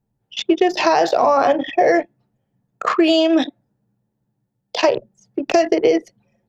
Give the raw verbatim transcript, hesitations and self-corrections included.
she just has on her cream tights because it is